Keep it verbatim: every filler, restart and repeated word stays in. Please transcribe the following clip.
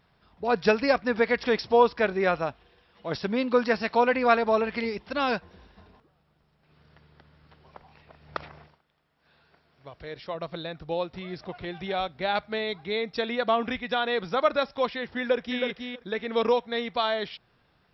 बहुत जल्दी अपने विकेट्स को एक्सपोज कर दिया था और समीन गुल जैसे क्वालिटी वाले बॉलर के लिए इतना फिर शॉट ऑफ लेंथ बॉल थी, इसको खेल दिया गैप में, गेंद चली है बाउंड्री की जानिब, जबरदस्त कोशिश फील्डर की, लेकिन वो रोक नहीं पाए।